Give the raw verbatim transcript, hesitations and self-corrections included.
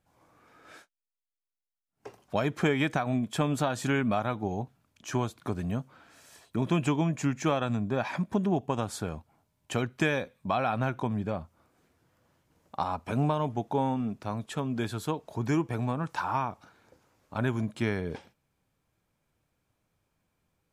와이프에게 당첨 사실을 말하고 주었거든요. 용돈 조금 줄 줄 알았는데 한 푼도 못 받았어요. 절대 말 안 할 겁니다. 아, 백만 원 복권 당첨되셔서 그대로 백만 원을 다 아내분께